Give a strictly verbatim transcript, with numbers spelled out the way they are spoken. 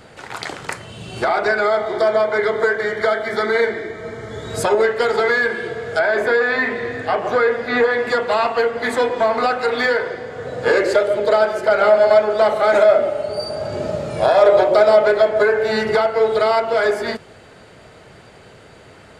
याद है ना कुताला बेगमपेट ईदगाह की जमीन, सौ एकड़ जमीन, ऐसे ही अब जो एमपी है इनके बाप एमपी से मामला कर लिए। एक शख्स उतरा जिसका नाम अमानुल्लाह खान है और कुताला बेगमपेट की ईदगाह पे उतरा तो ऐसी